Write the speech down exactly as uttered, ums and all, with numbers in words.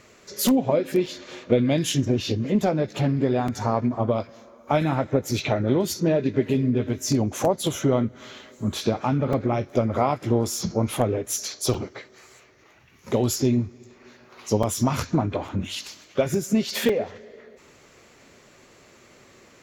Zu häufig, wenn Menschen sich im Internet kennengelernt haben, aber einer hat plötzlich keine Lust mehr, die beginnende Beziehung fortzuführen und der andere bleibt dann ratlos und verletzt zurück. Ghosting, sowas macht man doch nicht. Das ist nicht fair.